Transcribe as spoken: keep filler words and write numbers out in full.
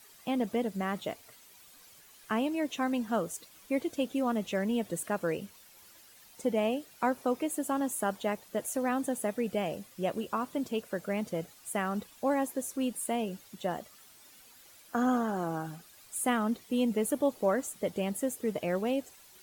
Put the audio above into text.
and a bit of magic. I am your charming host, here to take you on a journey of discovery. Today, our focus is on a subject that surrounds us every day, yet we often take for granted: sound, or as the Swedes say, ljud. Ah, sound, the invisible force that dances through the airwaves.